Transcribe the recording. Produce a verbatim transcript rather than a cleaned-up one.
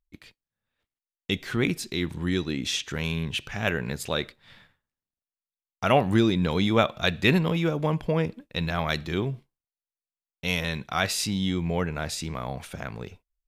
it creates a really strange pattern. It's like, I don't really know you at, I didn't know you at one point, and now I do. And I see you more than I see my own family.